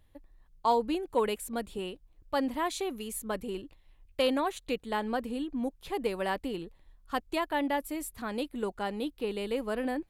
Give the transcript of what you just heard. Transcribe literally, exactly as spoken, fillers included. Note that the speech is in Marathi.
औबिन कोडेक्समध्ये पंधराशे वीस मधील टेनॉश्टिट्लानमधील मुख्य देवळातील हत्याकांडाचे स्थानिक लोकांनी केलेले वर्णन